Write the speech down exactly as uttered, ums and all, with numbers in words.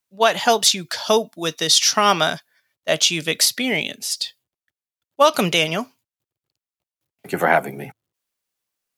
what helps you cope with this trauma that you've experienced. Welcome, Daniel. Thank you for having me.